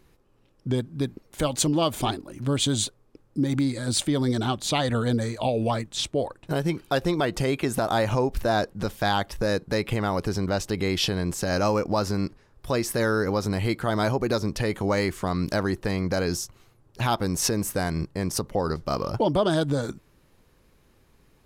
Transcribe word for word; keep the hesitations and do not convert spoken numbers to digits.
that that felt some love finally versus maybe as feeling an outsider in a all-white sport. And I think I think my take is that I hope that the fact that they came out with this investigation and said, oh, it wasn't placed there, it wasn't a hate crime, I hope it doesn't take away from everything that has happened since then in support of Bubba. Well, Bubba had the